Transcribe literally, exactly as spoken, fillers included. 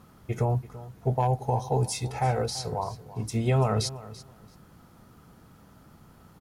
其中不包括后期胎儿死亡以及婴儿死亡。